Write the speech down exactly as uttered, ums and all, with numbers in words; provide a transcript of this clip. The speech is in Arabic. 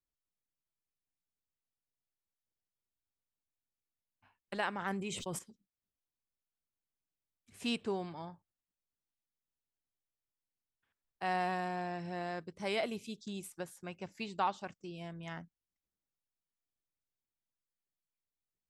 لا ما عنديش بصل. في توم اه. آه بتهيألي في كيس بس ما يكفيش، ده عشر ايام يعني.